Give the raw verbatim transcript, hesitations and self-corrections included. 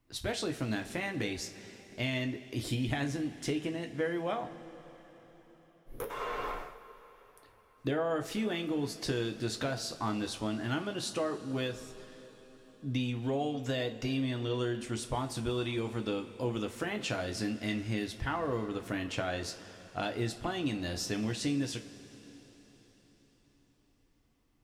especially from that fan base, and he hasn't taken it very well. There are a few angles to discuss on this one, and I'm going to start with the role that Damian Lillard's responsibility over the over the franchise and, and his power over the franchise uh, is playing in this. And we're seeing this